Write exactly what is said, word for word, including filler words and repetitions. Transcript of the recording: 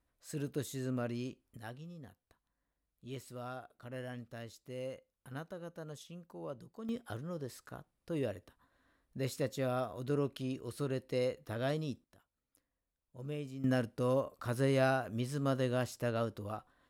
すると静まり、凪になった。イエスは彼らに対して、あなた方の信仰はどこにあるのですかと言われた。弟子たちは驚き恐れて互いに言った。お命じになると風や水までが従うとは